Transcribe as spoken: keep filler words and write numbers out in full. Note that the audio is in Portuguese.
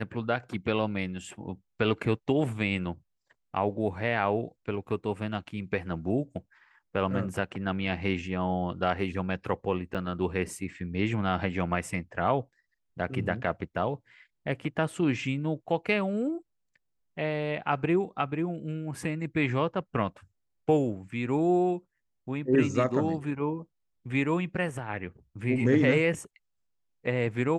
exemplo, daqui, pelo menos, o- pelo que eu tô vendo, algo real, pelo que eu tô vendo aqui em Pernambuco, pelo Ah, menos aqui na minha região, da região metropolitana do Recife mesmo, na região mais central, daqui da uhum. capital, é que tá surgindo qualquer um, é, abriu, abriu um C N P J, pronto. Pô, virou o empreendedor, Exatamente. virou, virou empresário. O Vi- MEI, É, né? esse- é, virou